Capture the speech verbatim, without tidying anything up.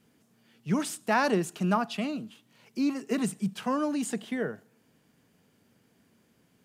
Your status cannot change. It is eternally secure.